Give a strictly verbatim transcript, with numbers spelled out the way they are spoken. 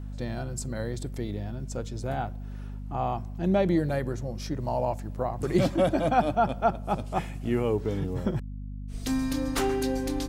in and some areas to feed in and such as that. Uh, and maybe your neighbors won't shoot them all off your property. You hope anyway.